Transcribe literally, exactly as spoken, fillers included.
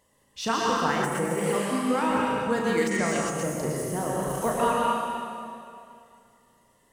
Shopify is there to help you grow. Whether you're selling stuff to sell or